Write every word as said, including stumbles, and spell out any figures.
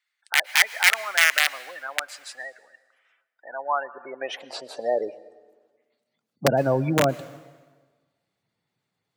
I, I, I don't want Alabama to win. I want Cincinnati to win. And I want it to be a Michigan-Cincinnati. But I know you want